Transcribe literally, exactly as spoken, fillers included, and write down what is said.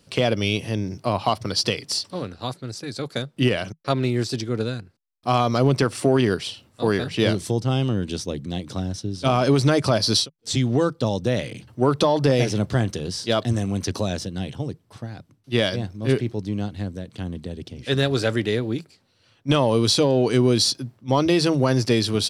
Academy in uh, Hoffman Estates. Oh, in Hoffman Estates. Okay. Yeah. How many years did you go to that? Um, I went there four years. Four okay. years, yeah. Full time or just like night classes? Uh, it was night classes. So you worked all day? Worked all day. As an apprentice. Yep. And then went to class at night. Holy crap. Yeah. Yeah. Most it, people do not have that kind of dedication. And that was every day a week? No, it was so, it was Mondays and Wednesdays was